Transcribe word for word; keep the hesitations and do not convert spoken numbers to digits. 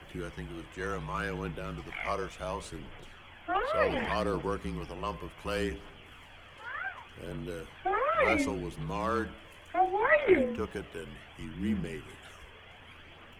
to, I think it was Jeremiah, went down to the potter's house and saw the potter working with a lump of clay. And uh, the vessel was marred. He took it and he remade it.